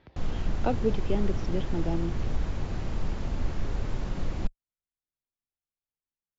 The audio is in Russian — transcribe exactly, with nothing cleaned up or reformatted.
как будет яндекс вверх ногами